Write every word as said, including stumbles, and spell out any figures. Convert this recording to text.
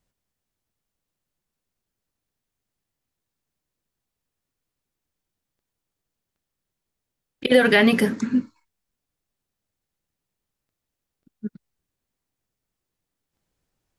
Vida orgánica.